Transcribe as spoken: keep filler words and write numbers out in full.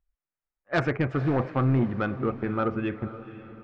ezerkilencszáznyolcvannégyben történt már az egyébként.